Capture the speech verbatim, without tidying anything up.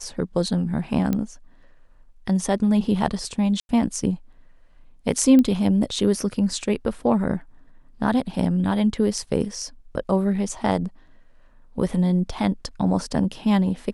breasts, her bosom, her hands. And suddenly he had a strange fancy. It seemed to him that she was looking straight before her, not at him, not into his face, but over his head, with an intent, almost uncanny, fixation.